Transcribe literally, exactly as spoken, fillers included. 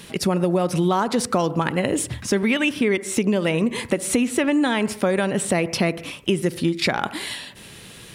It's one of the world's largest gold miners. So really here it's signalling that C seventy-nine's photon assay tech is the future.